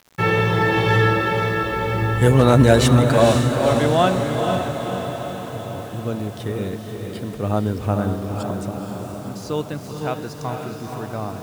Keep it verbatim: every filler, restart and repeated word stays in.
여러분 안녕하십니까? 이번 이렇게 캠프를 하면서 하나님 감사합니다. I'm so thankful to have this conference before God.